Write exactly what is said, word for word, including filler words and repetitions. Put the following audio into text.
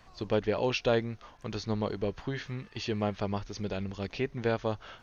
Sobald wir aussteigen und das nochmal überprüfen, ich in meinem Fall mache das mit einem Raketenwerfer,